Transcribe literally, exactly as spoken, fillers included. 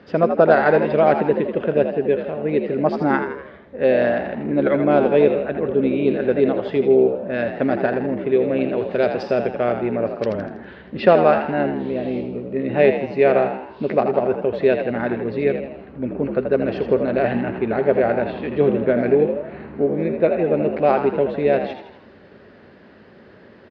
سنطلع على الإجراءات التي اتخذت بقضية المصنع من العمال غير الأردنيين الذين أصيبوا كما تعلمون في اليومين أو الثلاثة السابقة بمرض كورونا. إن شاء الله إحنا يعني بنهاية الزيارة نطلع ببعض التوصيات لمعالي الوزير، بنكون قدمنا شكرنا لأهلنا في العقبة على الجهد اللي بيعملوه، وبنقدر أيضا نطلع بتوصيات